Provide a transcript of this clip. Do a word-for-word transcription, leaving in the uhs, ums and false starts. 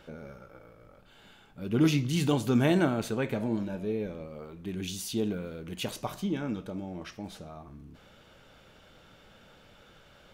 euh, de logique dix dans ce domaine. C'est vrai qu'avant on avait euh, des logiciels de tierce partie, hein, notamment je pense à...